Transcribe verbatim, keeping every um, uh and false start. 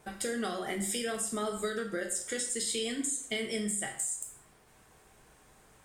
nocturnal and feed on small vertebrates, crustaceans, and insects.